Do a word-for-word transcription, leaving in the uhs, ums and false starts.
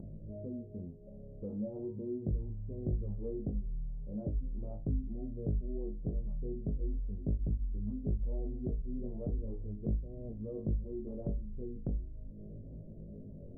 But nowadays those chains are breaking, and I keep my feet moving forward so I'm steady pacing. So you can call me a freedom writer, cause the fans love the way that I be tracing.